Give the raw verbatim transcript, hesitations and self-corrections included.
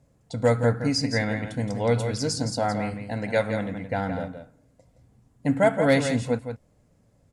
to broker a peace agreement between the Lord's Resistance Army and the government of Uganda. In preparation for